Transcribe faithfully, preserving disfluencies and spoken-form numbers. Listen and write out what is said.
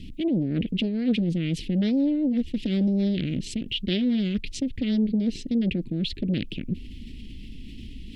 In a word, George was as familiar with the family as such daily acts of kindness and intercourse could make him.